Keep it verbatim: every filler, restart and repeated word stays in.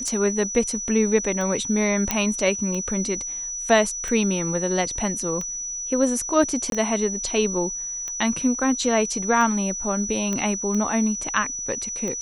with a bit of blue ribbon on which Miriam painstakingly printed First Premium with a lead pencil. He was escorted to the head of the table and congratulated roundly upon being able not only to act but to cook.